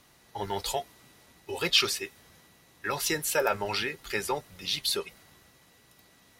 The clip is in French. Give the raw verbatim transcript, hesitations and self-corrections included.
En entrant, au rez-de-chaussée, l'ancienne salle à manger présente des gypseries.